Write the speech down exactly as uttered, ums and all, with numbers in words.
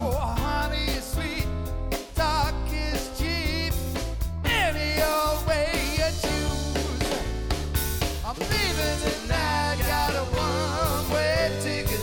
Oh, honey is sweet, talk is cheap, any old way you choose. I'm leaving tonight, got a one-way ticket.